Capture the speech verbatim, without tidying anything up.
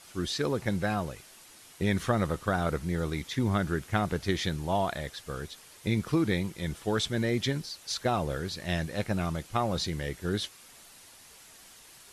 through Silicon Valley. In front of a crowd of nearly two hundred competition law experts, including enforcement agents, scholars, and economic policymakers,